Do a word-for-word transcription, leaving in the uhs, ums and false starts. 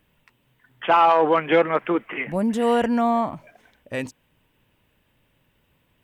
Ciao, buongiorno a tutti. Buongiorno. Eh,